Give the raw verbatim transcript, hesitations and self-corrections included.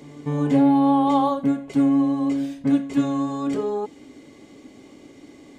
do do do do do.